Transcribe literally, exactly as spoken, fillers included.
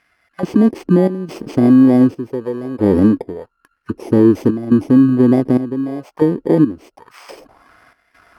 As next morning's sun rises over Llangorren Court, it shows the mansion will not have a master or mistress.